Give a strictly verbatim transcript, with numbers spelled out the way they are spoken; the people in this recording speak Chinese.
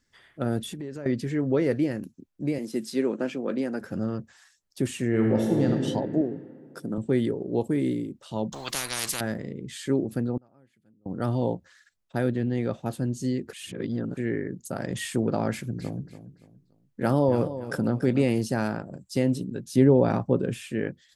呃，区别在于，其实我也练练一些肌肉，但是我练的可能就是我后面的跑步可能会有，我会跑步大概在十五分钟到二十分钟，然后还有就那个划船机是一样的，是在十五到二十分钟，然后可能会练一下肩颈的肌肉啊，或者是